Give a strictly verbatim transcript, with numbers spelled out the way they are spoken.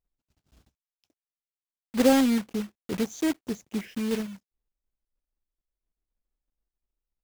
драники рецепты с кефиром